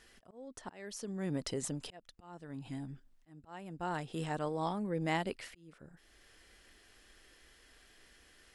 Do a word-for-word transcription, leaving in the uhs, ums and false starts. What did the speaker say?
Old tiresome rheumatism kept bothering him, and by and by he had a long rheumatic fever.